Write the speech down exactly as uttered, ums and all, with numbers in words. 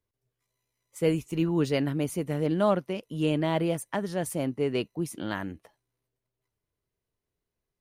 Se distribuye en las mesetas del norte y en áreas adyacentes de Queensland.